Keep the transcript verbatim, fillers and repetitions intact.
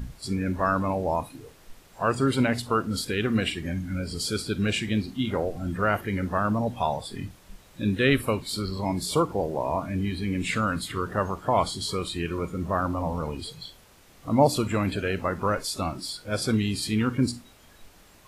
is in the environmental law field. Arthur is an expert in the state of Michigan and has assisted Michigan's EGLE in drafting environmental policy, and Dave focuses on CERCLA law and using insurance to recover costs associated with environmental releases. I'm also joined today by Brett Stuntz, S M E's Senior Cons-